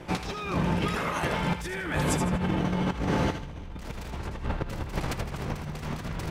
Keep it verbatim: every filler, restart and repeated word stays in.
God damn it!